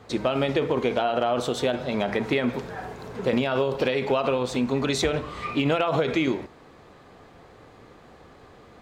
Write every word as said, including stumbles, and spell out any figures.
Principalmente porque cada trabajador social en aquel tiempo tenía dos, tres, cuatro o cinco inscripciones y no era objetivo.